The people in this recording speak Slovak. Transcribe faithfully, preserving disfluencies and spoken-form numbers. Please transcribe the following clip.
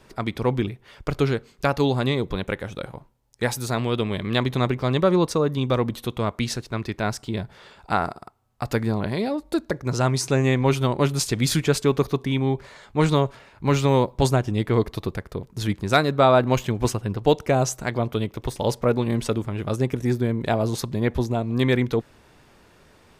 aby to robili. Pretože táto úloha nie je úplne pre každého. Ja si to sám uvedomujem. Mňa by to napríklad nebavilo celé dní iba robiť toto a písať tam tie tasky a, a, a tak ďalej. Hej, ale to je tak na zamyslenie. Možno, možno ste vy súčasťou tohto tímu, možno, možno poznáte niekoho, kto to takto zvykne zanedbávať, môžete mu poslať tento podcast. Ak vám to niekto poslal, ospravedlňujem sa, dúfam, že vás nekritizujem, ja vás osobne nepoznám, nemierím to.